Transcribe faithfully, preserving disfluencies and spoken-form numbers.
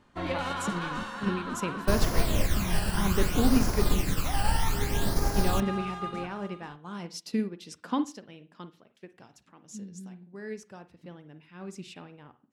parts and you didn't even see in the first grade. Um, but all these good things, you know, and then we have the reality of our lives too, which is constantly in conflict with God's promises. Mm-hmm. Like, where is God fulfilling them? How is he showing up?